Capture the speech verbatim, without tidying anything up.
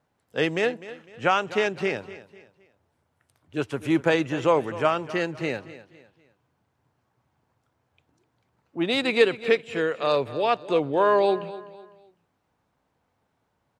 Amen? John ten ten. Just a few pages over. John ten ten. We need to get a picture of what the world